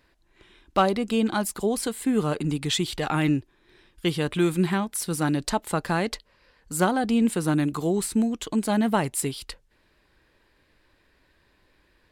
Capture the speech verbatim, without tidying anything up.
Beide gehen als große Führer in die Geschichte ein. Richard Löwenherz für seine Tapferkeit, Saladin für seinen Großmut und seine Weitsicht.